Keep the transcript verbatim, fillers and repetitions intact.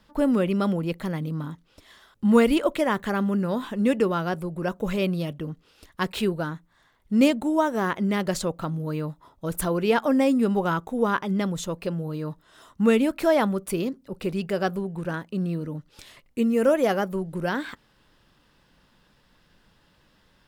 kwĩ mweri mamũrie kana nĩma. Mweri ũkĩrakara mũno nĩ ũndũ wa Gathungura kũhenia andũ. Akiuga, nĩ nguaga na ngacoka muoyo, o ta ũrĩa ona inyuĩ mũgakua na mũcoke muoyo. Mweri ũkĩoya mũtĩ ũkĩringa Gathungura iniũrũ. Iniũrũ rĩa Gathungura